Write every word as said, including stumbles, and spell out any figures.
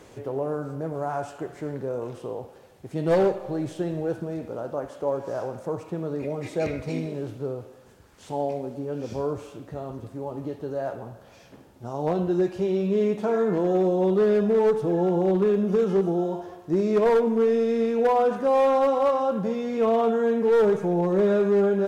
to learn, memorize Scripture and go. So if you know it, please sing with me, but I'd like to start that one. First Timothy one seventeen is the song again, the verse that comes if you want to get to that one. Now unto the King eternal, immortal, invisible, the only wise God, be honor and glory forever and ever.